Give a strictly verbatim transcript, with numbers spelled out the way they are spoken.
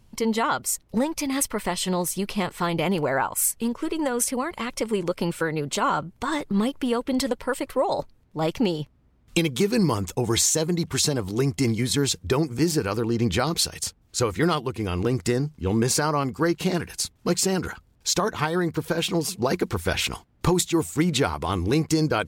in jobs. LinkedIn has professionals you can't find anywhere else, including those who aren't actively looking for a new job, but might be open to the perfect role, like me. In a given month, over seventy percent of LinkedIn users don't visit other leading job sites. So if you're not looking on LinkedIn, you'll miss out on great candidates, like Sandra. Start hiring professionals like a professional. Post your free job on linkedin dot